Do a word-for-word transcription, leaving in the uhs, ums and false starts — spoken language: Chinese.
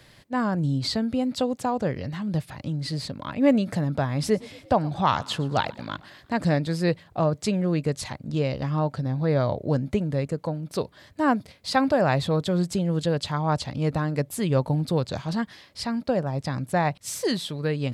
那你身边周遭的人他们的反应是什么啊？因为你可能本来是动画出来的嘛，那可能就是呃进入一个产业，然后可能会有稳定的一个工作，那相对来说就是进入这个插画产业当一个自由工作者，好像相对来讲在世俗的眼